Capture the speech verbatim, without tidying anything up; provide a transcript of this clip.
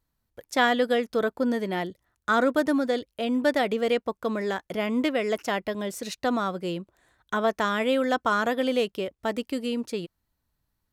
ചാലുകൾ തുറക്കുന്നതിനാൽ അറുപത് മുതൽ എൺപത് അടി വരെ പൊക്കമുള്ള രണ്ട് വെള്ളച്ചാട്ടങ്ങൾ സൃഷ്ടമാവുകയും അവ താഴെയുള്ള പാറകളിലേക്ക് പതിക്കുകയും ചെയ്യും.